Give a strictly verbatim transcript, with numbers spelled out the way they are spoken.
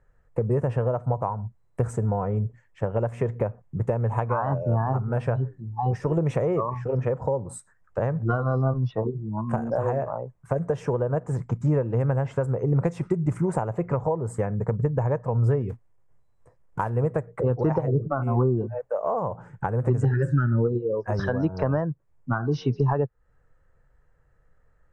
كانت بدايتها شغاله في مطعم تغسل مواعين، شغاله في شركه بتعمل حاجه عادي آه، عادي مهمشه. عادي عادي. والشغل مش عيب، اه. الشغل مش عيب خالص. فاهم؟ لا لا لا، مش عيب يا ف- عم، ده ابدا فح- عادي. فانت الشغلانات الكتيره اللي هي ملهاش لازمه، اللي ما كانتش بتدي فلوس على فكره خالص، يعني ده كانت بتدي حاجات رمزيه، علمتك هي بتدي واحد حاجات واثنين معنويه، وثلاثه، اه علمتك بتدي ازاي حاجات تس- معنويه وبتخليك ايوه. كمان. معلش، في حاجه